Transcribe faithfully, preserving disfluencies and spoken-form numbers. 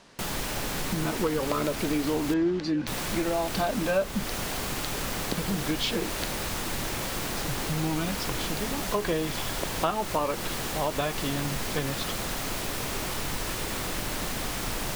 And that way you'll line up to these little dudes and get it all tightened up. Put it in good shape. A few more minutes, I should be done. Okay, final product, all back in, finished.